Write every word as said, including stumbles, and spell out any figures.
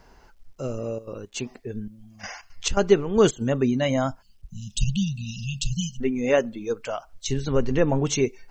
어 지금 차대를 무슨 멤버 이나야 저도 저도 녀야도 옆자 지수버들의 망고치